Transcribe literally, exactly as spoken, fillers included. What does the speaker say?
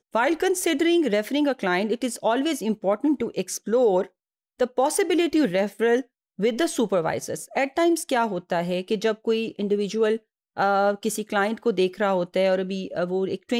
While considering referring a client, it is always important to explore the possibility of referral with the supervisors. At times क्या होता है कि जब कोई individual uh, किसी client को देख रहा होता है और अभी uh, वो एक